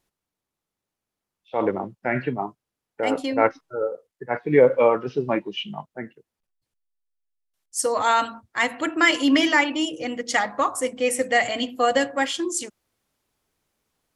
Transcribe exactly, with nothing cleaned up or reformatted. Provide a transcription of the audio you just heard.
Surely, ma'am. Thank you, ma'am. Thank That, you. that's uh, it. Actually, uh, uh, this is my question now. Thank you. So um, I've put my email I D in the chat box in case if there are any further questions. You